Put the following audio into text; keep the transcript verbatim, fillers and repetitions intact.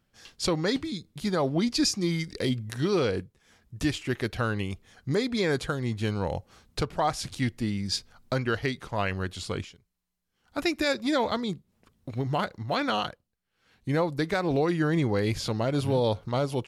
So maybe, you know, we just need a good district attorney, maybe an attorney general, to prosecute these under hate crime legislation. I think that, you know, I mean, why, why not? You know, they got a lawyer anyway, so might as well, might as well